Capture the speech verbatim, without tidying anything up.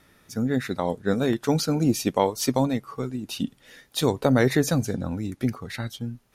曾认识到人类中性粒细胞细胞内颗粒体具有蛋白质降解能力并可杀菌。